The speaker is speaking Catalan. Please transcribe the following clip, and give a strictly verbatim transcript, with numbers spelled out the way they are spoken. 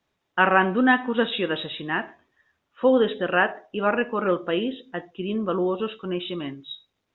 Arran d'una acusació d'assassinat, fou desterrat i va recórrer el país adquirint valuosos coneixements.